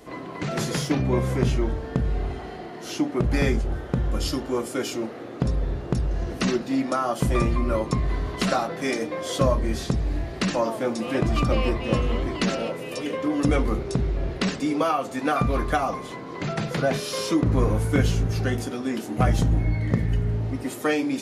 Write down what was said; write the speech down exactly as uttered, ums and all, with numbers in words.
This is super official, super big, but super official. If you're a D Miles fan, you know, stop here, Saugus, Hall of Family Vintage, come get that, come pick that up. Oh yeah, do remember, D Miles did not go to college. So that's super official, straight to the league from high school. We can frame these